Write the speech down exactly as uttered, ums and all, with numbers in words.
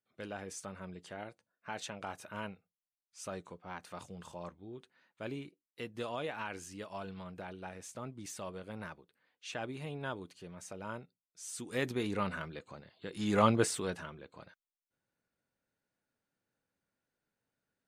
به لهستان حمله کرد، هرچند قطعاً سایکوپت و خونخوار بود، ولی ادعای ارضی آلمان در لهستان بی سابقه نبود. شبیه این نبود که مثلا سوئد به ایران حمله کنه یا ایران به سوئد حمله کنه.